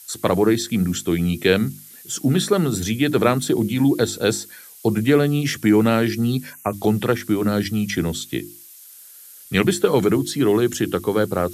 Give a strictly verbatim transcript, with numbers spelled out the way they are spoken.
zpravodajským důstojníkem, s úmyslem zřídit v rámci oddílu S S oddělení špionážní a kontrašpionážní činnosti. Měl byste o vedoucí roli při takové práci